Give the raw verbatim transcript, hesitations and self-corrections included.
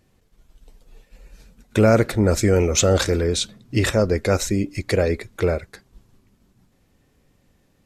Clark nació en Los Ángeles, hija de Kathy y Craig Clark.